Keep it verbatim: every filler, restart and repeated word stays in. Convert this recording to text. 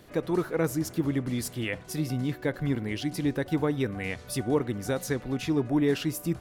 которых разыскивали близкие. Среди них как мирные жители, так и военные. Всего организация получила более шести